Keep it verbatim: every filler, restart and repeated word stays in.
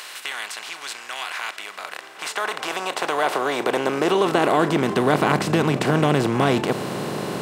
interference, and he was not happy about it. He started giving it to the referee, but in the middle of that argument, the ref accidentally turned on his mic.